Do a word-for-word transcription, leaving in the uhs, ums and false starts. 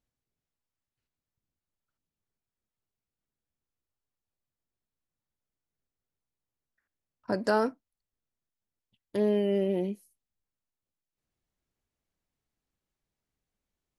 好的，嗯，